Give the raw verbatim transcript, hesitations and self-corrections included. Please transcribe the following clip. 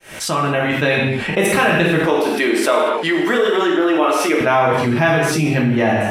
sun and everything. It's kind of difficult to do. So you really, really, really want to see him now if you haven't seen him yet.